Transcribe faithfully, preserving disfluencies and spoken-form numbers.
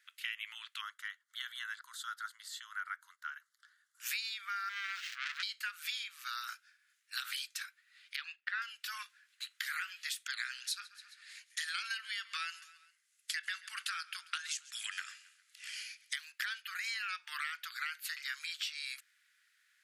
che eri molto anche via via nel corso della trasmissione a raccontare. Viva, vita viva, la vita è un canto di grande speranza dell'Alleluia Band che abbiamo portato a Lisbona. È un canto rielaborato grazie agli amici